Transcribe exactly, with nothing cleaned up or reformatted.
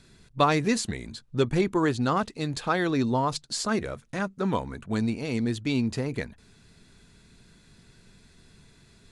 By this means, the paper is not entirely lost sight of at the moment when the aim is being taken.